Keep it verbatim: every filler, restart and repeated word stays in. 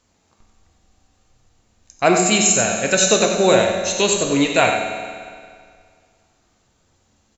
Анфиса, это что такое? Что с тобой не так?